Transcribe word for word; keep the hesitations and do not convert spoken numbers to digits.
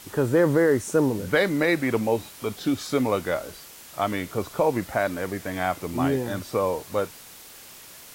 Because they're very similar. They may be the most, the two similar guys. I mean, because Kobe patented everything after Mike. Yeah. And so, but